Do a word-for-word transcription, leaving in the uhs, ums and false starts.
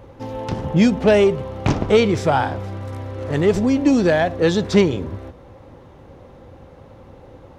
You played eighty-five. And if we do that as a team,